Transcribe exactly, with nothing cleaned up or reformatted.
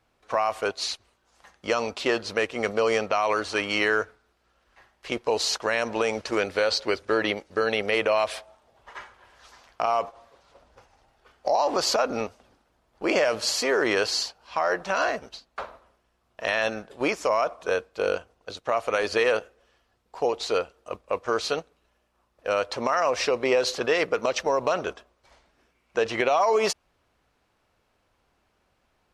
profits, young kids making a million dollars a year, people scrambling to invest with Bernie, Bernie Madoff. Uh, all of a sudden, we have serious, hard times. And we thought that, uh, as the prophet Isaiah quotes a, a, a person, uh, tomorrow shall be as today, but much more abundant. That you could always